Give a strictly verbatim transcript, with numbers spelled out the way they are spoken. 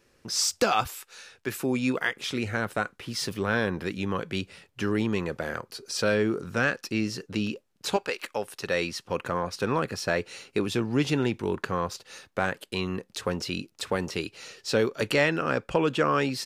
stuff before you actually have that piece of land that you might be dreaming about. So that is the topic of today's podcast, and like I say, it was originally broadcast back in twenty twenty. So again, I apologize